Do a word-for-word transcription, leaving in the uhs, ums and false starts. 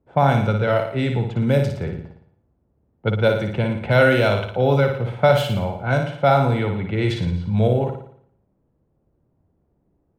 find that they are able to meditate, but that they can carry out all their professional and family obligations more